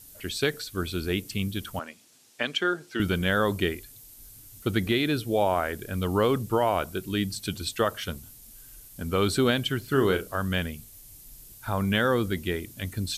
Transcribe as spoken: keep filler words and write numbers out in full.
chapter six, verses eighteen to twenty. Enter through the narrow gate. For the gate is wide, and the road broad that leads to destruction, and those who enter through it are many. How narrow the gate, and constricted